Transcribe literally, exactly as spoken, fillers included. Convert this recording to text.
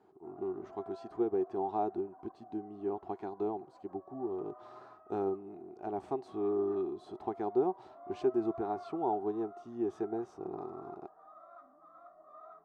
le, je crois que le site web a été en rade une petite demi-heure, trois quarts d'heure, ce qui est beaucoup. Euh, euh, à la fin de ce, ce trois quarts d'heure, le chef des opérations a envoyé un petit S M S à,